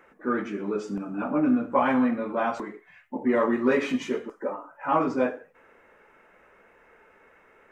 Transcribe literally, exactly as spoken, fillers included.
Encourage you to listen in on that one. And then finally, the last week will be our relationship with God. How does that